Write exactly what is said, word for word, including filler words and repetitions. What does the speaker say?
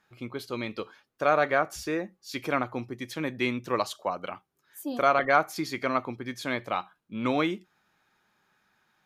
in questo momento tra ragazze si crea una competizione dentro la squadra. Sì. Tra ragazzi si crea una competizione tra noi